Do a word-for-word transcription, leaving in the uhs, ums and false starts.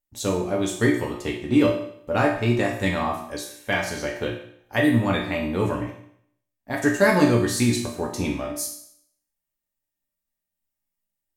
So I was grateful to take the deal, but I paid that thing off as fast as I could. I didn't want it hanging over me. After traveling overseas for fourteen months,